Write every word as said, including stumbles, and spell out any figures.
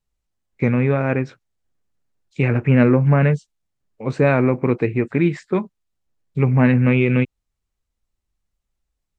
que no iba a dar eso. Y a la final los manes, o sea, lo protegió Cristo, los manes no, no